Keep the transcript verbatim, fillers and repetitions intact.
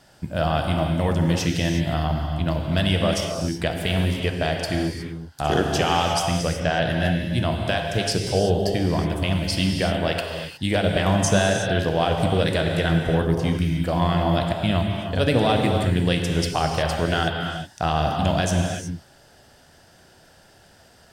uh, you know, northern Michigan. Um, you know, many of us, we've got families to get back to, uh, sure. jobs, things like that. And then, you know, that takes a toll too on the family. So you've got to like, you got to balance that. There's a lot of people that got to get on board with you being gone, all that kind, you know. Yeah. I think a lot of people can relate to this podcast. We're not, uh, you know, as in